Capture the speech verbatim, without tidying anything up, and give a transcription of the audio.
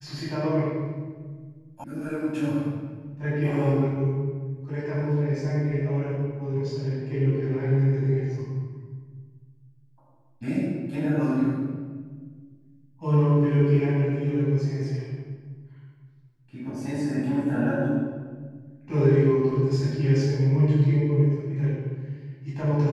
Resucitador, Me duele mucho. tranquilo, Ah, pero con esta muestra de sangre ahora podremos saber qué es lo que realmente te hizo. ¿qué? ¿Quién es Rodrigo? Oh no, creo que ha perdido la conciencia. ¿Qué conciencia? ¿De qué me está hablando? Rodrigo, tú estás aquí hace mucho tiempo en este hospital y estamos